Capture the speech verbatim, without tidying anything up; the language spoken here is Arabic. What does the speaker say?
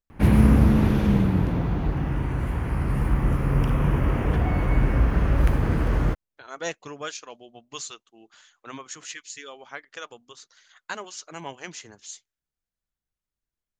انا باكل وبشرب وببسط و... ولما بشوف شيبسي او حاجه كده ببسط. انا بص، انا ما اوهمش نفسي.